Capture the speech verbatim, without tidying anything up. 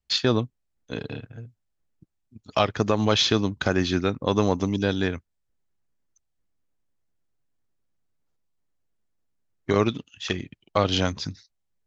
Başlayalım. Ee, arkadan başlayalım kaleciden. Adım adım ilerleyelim. Gördün şey Arjantin.